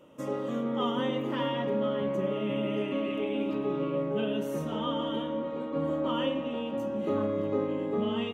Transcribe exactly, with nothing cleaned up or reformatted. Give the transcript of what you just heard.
I've had my day in the sun. I need to be happy with my